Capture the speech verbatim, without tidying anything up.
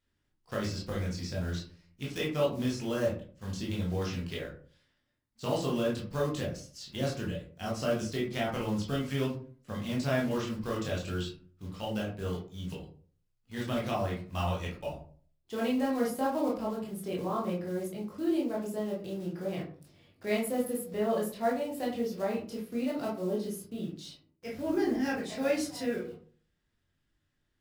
crisis pregnancy centers if they felt misled from seeking abortion care. It's also led to protests yesterday outside the state capitol in Springfield from anti-abortion protesters who called that bill evil. Here's my colleague, Mawa Iqbal. Joining them were several Republican state lawmakers, including Representative Amy Grant. Grant says this bill is targeting centers' right to freedom of religious speech. If women have a choice to